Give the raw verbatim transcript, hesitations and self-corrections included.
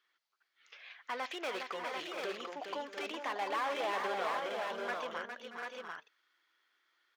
Alla fine del conflitto gli fu conferita la laurea ad onore in matematica.